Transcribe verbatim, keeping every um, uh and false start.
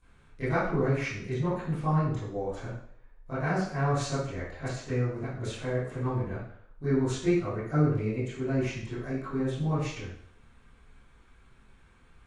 Evaporation is not confined to water, but as our subject has to deal with atmospheric phenomena, we will speak of it only in its relation to aqueous moisture.